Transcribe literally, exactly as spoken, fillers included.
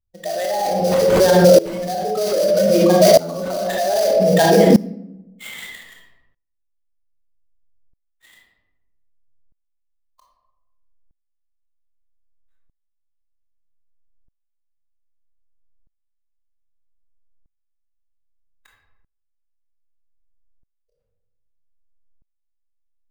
carrera en estudiando diseño gráfico, pues me di cuenta que no me gustaba nada y también.